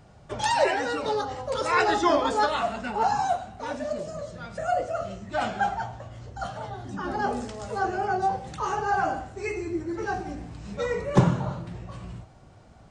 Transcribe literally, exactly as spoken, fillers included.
تعال شوف استراحة تعال شوف شغلي شغلي لا لا لا لا لا